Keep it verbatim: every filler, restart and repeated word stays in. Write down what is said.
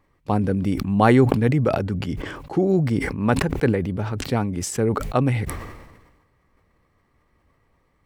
ꯄꯥꯟꯗꯝꯗꯤ ꯃꯥꯌꯣꯛꯅꯔꯤꯕ ꯑꯗꯨꯒꯤ ꯈꯨꯎꯒꯤ ꯃꯊꯛꯇ ꯂꯩꯔꯤꯕ ꯍꯛꯆꯥꯡꯒꯤ ꯁꯔꯨꯛ ꯑꯃꯍꯦꯛ